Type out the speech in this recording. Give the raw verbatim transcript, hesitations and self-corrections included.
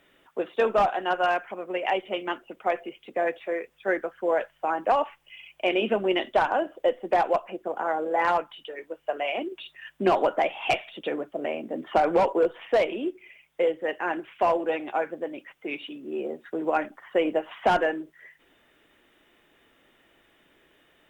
We've still got another probably eighteen months of process to go to, through before it's signed off. And even when it does, it's about what people are allowed to do with the land, not what they have to do with the land. And so what we'll see is it unfolding over the next thirty years. We won't see the sudden